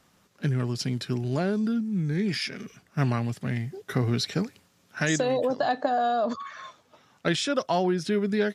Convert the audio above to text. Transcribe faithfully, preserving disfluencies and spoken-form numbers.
And you're listening to Landon Nation. I'm on with my co-host, Kelly. How you Say doing, it with Kelly? Echo. I should always do it with the echo.